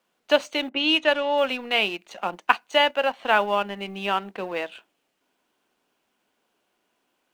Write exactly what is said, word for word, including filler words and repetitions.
Does dim byd ar ôl i'w wneud, ond ateb yr athrawon yn union gywir.